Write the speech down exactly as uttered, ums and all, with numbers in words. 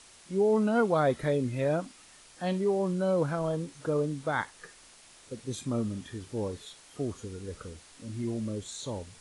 You all know why I came here, and you all know how I'm going back." At this moment his voice faltered a little, and he almost sobbed.